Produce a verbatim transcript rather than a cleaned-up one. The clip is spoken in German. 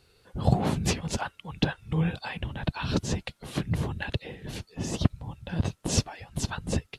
Rufen Sie uns an unter null einhundertachtzig fünfhundertelf siebenhundertzweiundzwanzig.